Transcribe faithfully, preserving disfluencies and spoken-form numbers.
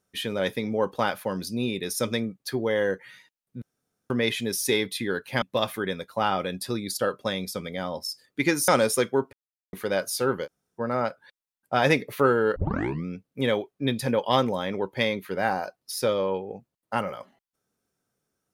that I think more platforms need is something to where information is saved to your account, buffered in the cloud until you start playing something else. Because to be honest, like we're paying for that service. We're not, uh, I think for, um, you know, Nintendo Online, we're paying for that. So I don't know.